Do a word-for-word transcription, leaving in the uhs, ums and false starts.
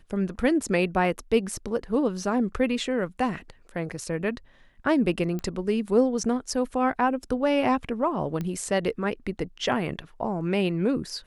From the prints made by its big split hooves, I'm pretty sure of that, Frank asserted. I'm beginning to believe Will was not so far out of the way after all when he said it might be the giant of all Maine moose.